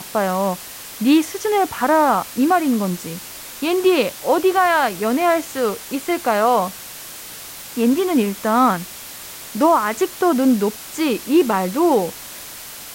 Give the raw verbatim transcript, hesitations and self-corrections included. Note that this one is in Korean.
바빠요. 네 수준을 봐라 이 말인 건지. 옌디 어디 가야 연애할 수 있을까요? 옌디는 일단 너 아직도 눈 높지 이 말도